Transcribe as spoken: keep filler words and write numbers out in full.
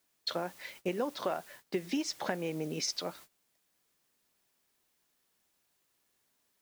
et l'autre de vice-premier ministre.